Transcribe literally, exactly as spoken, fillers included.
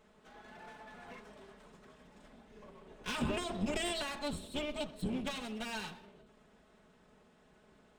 आफ्नो बुढेलाको सुनको झुम्का भन्दा